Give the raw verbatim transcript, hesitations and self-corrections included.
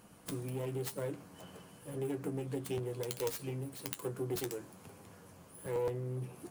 vi this file, and you have to make the changes like S L index equal to decibel, and